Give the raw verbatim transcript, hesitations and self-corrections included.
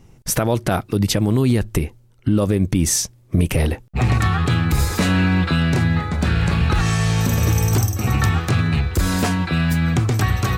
Stavolta lo diciamo noi a te. Love and peace, Michele.